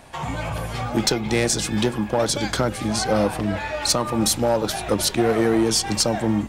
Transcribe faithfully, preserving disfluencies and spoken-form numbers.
We took dancers from different parts of the country, uh, from some from small obscure areas and some from